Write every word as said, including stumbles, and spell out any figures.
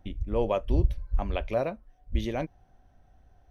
I l'ou batut amb la clara, vigilant